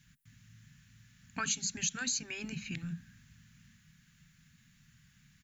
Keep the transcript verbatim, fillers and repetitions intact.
очень смешной семейный фильм